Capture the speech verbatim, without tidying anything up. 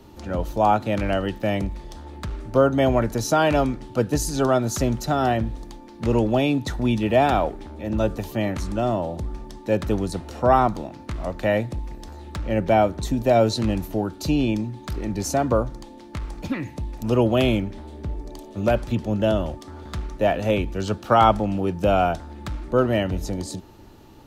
you know, flocking and everything. Birdman wanted to sign him, but this is around the same time Lil Wayne tweeted out and let the fans know that there was a problem, okay? In about two thousand fourteen, in December, Lil Wayne let people know that, hey, there's a problem with uh, Birdman releasing.